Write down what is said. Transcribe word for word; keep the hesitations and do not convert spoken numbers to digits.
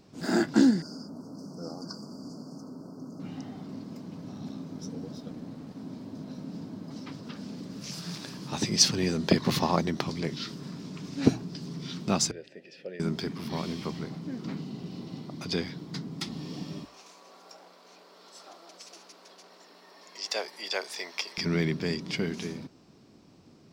I think it's funnier than people farting in public. That's it. I think it's funnier than people farting in public. I do. You don't. You don't think it can really be true, do you?